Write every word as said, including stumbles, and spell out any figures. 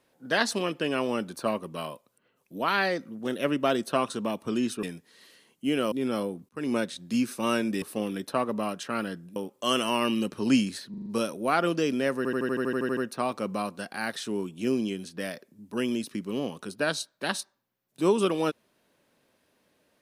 That's one thing I wanted to talk about. Why, when everybody talks about police and, you know, you know, pretty much defund it for them, they talk about trying to you know, unarm the police, but why do they never talk about the actual unions that bring these people on? Because that's that's those are the ones.